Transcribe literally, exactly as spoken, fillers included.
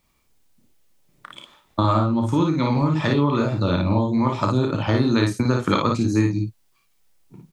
آه، المفروض الجمهور الحقيقي هو اللي يحضر، يعني هو الجمهور الحض- الحقيقي اللي هيسندك في الأوقات اللي زي دي.